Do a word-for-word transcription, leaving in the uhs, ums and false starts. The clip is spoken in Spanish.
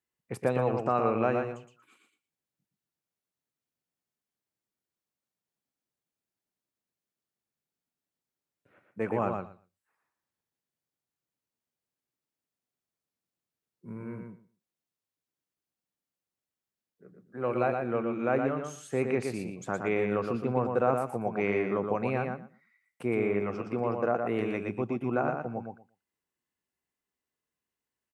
Este año me gustaban los Lions. Da igual. Mm, Los, Li- los Lions sé que sí, o sea que en los últimos drafts como que lo ponían, que en los últimos drafts el equipo titular como